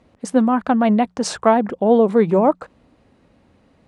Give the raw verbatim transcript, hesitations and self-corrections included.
Is the mark on my neck described all over York?